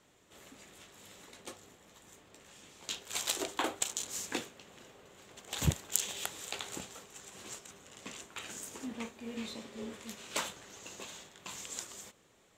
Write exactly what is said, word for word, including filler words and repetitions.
Rock नहीं सकती।